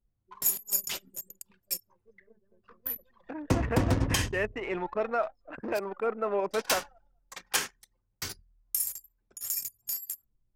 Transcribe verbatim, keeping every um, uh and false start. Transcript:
يا اخي المقارنة المقارنة ما وقفتش.